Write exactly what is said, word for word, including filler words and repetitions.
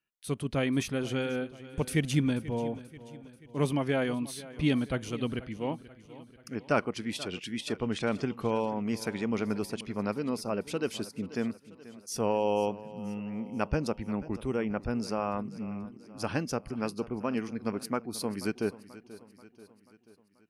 co tutaj myślę, że potwierdzimy, bo rozmawiając pijemy także dobre piwo. Tak, oczywiście. Rzeczywiście pomyślałem tylko o miejscach, gdzie możemy dostać piwo na wynos, ale przede wszystkim tym, co napędza piwną kulturę i napędza, zachęca nas do próbowania różnych nowych smaków, są wizyty